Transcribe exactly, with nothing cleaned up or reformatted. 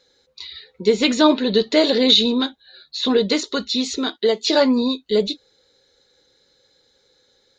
Des exemples de tels régimes sont le despotisme, la tyrannie, la dictature.